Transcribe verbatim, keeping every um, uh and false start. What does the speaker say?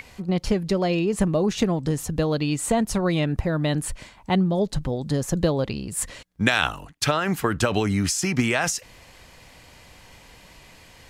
cognitive delays, emotional disabilities, sensory impairments, and multiple disabilities. Now, time for W C B S